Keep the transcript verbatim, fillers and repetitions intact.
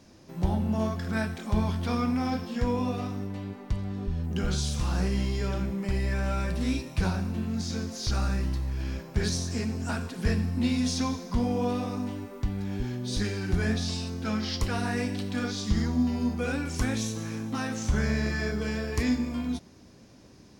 Mamma kvart achthundert Jahr, das feiern wir die ganze Zeit, bis in Advent nie sogar. Silvester steigt das Jubelfest, mein Fäbel in